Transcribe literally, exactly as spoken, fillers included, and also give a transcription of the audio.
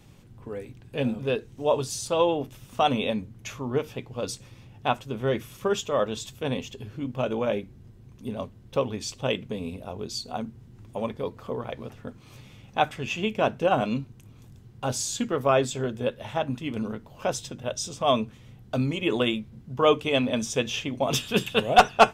great. And um, the, what was so funny and terrific was after the very first artist finished, who, by the way, you know, totally slayed me. I was, I'm, I want to go co-write with her. After she got done, a supervisor that hadn't even requested that song immediately broke in and said she wanted it. Right.